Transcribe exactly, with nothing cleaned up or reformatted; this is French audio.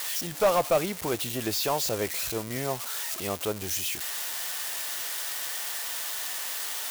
Il part à Paris pour étudier les sciences avec Réaumur et Antoine de Jussieu.